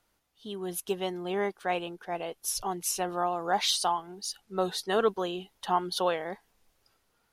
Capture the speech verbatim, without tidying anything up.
He was given lyric writing credits on several Rush songs, most notably "Tom Sawyer".